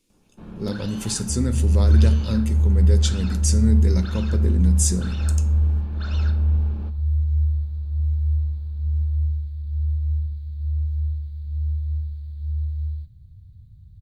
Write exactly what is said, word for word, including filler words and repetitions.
La manifestazione fu valida anche come decima edizione della Coppa delle Nazioni.